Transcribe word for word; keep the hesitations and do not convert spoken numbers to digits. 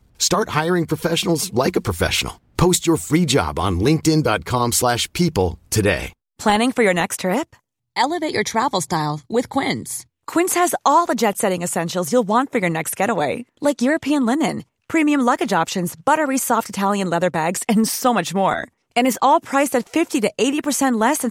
Start hiring professionals like a professional. Post your free job on linkedin dot com slash people today. Planning for your next trip? Elevate your travel style with Quince. Quince has all the jet-setting essentials you'll want for your next getaway, like European linen, premium luggage options, buttery soft Italian leather bags, and so much more. And is all priced at fifty to eighty percent less than